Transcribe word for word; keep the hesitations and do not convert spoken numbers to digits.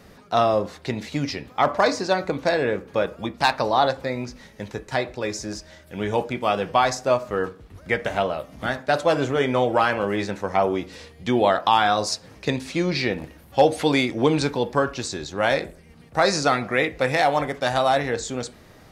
of confusion. Our prices aren't competitive, but we pack a lot of things into tight places, and we hope people either buy stuff or get the hell out, right? That's why there's really no rhyme or reason for how we do our aisles. Confusion, hopefully whimsical purchases, right? Prices aren't great, but hey, I want to get the hell out of here as soon as